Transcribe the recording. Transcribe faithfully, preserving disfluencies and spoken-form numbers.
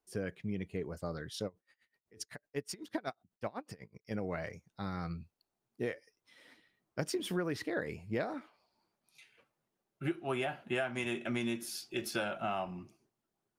to communicate with others. So it's it seems kind of daunting in a way. Um, yeah, that seems really scary. Yeah. Well, yeah, yeah. I mean, it, I mean, it's it's a um,